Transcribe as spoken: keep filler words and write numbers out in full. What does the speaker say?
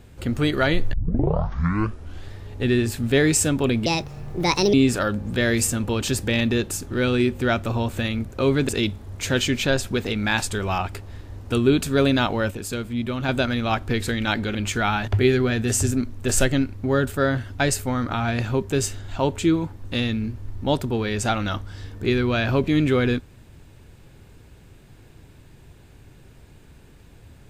complete, right? Mm-hmm. It is very simple to get. The enemies are very simple. It's just bandits, really, throughout the whole thing. Over there's a treasure chest with a master lock. The loot's really not worth it, so if you don't have that many lockpicks or you're not good and try. But either way, this is the second word for ice form. I hope this helped you in multiple ways. I don't know. But either way, I hope you enjoyed it.